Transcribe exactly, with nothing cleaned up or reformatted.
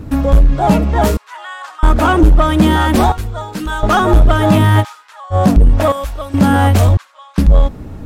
Acompanhar, acompanhar um pouco mais.